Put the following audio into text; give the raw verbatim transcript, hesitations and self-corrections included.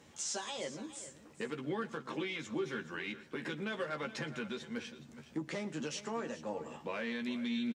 Science? If it weren't for Klee's wizardry, we could never have attempted this mission. You came to destroy the Golem. By any means